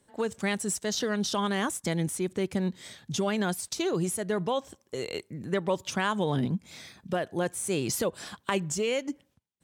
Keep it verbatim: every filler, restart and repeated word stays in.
with Francis Fisher and Sean Astin and see if they can join us too. He said they're both they're both traveling, but let's see. So I did